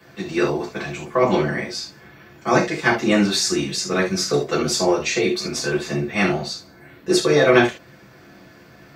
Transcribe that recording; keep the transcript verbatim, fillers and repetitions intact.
to deal with potential problem areas. I like to cap the ends of sleeves so that I can sculpt them as solid shapes instead of thin panels. This way I don't have to